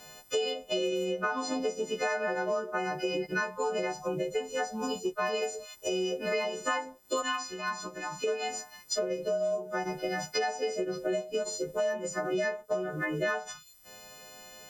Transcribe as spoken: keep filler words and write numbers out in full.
Eh, vamos a especificar la labor para que el marco de las competencias municipales eh, realizar todas las operaciones, sobre todo para que las clases en los colegios se puedan desarrollar con normalidad